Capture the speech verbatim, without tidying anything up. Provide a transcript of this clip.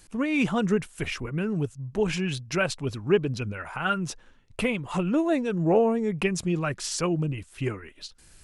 Three hundred fishwomen, with bushes dressed with ribbons in their hands, came hallooing and roaring against me like so many furies.